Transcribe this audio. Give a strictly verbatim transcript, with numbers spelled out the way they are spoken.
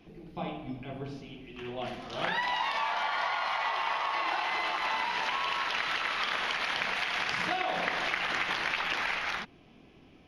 fight you've ever seen in your life, right? So,